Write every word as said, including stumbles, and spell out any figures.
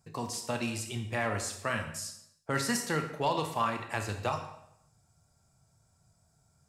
medical studies in Paris, France. Her sister qualified as a doctor.